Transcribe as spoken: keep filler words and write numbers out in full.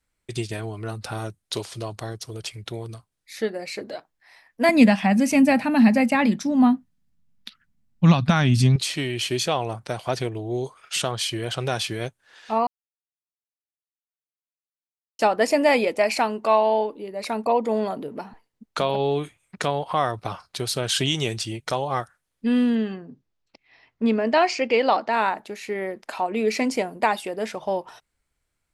这几年我们让他做辅导班儿做的挺多呢。是的，是的。那你的孩子现在他们还在家里住吗？我老大已经去学校了，在滑铁卢上学上大学。哦，小的现在也在上高，也在上高中了，对吧？高高二吧，就算十一年级，高二。嗯，你们当时给老大就是考虑申请大学的时候，